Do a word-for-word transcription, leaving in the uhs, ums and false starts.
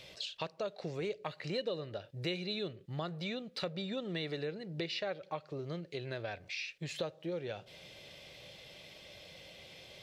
Hatta kuvve-i akliye dalında dehriyun, maddiyun, tabiyun meyvelerini beşer aklının eline vermiş. Üstad diyor ya,